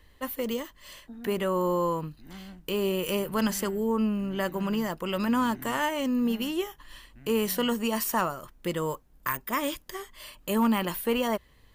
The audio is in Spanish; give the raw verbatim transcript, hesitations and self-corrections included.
la feria, pero eh, eh, bueno, según la comunidad, por lo menos acá en mi villa, eh, son los días sábados, pero acá esta es una de las ferias de